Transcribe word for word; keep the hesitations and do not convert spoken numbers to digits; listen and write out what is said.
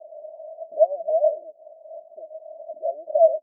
Não, vai. E aí, cara,